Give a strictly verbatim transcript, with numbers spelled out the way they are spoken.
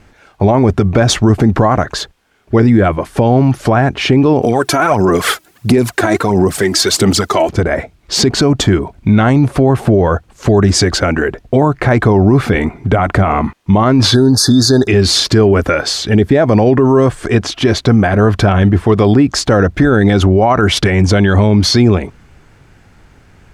along with the best roofing products. Whether you have a foam, flat, shingle, or tile roof, give Kaiko Roofing Systems a call today. six oh two, nine four four, four six zero zero or kaiko roofing dot com. Monsoon season is still with us, and if you have an older roof, it's just a matter of time before the leaks start appearing as water stains on your home ceiling.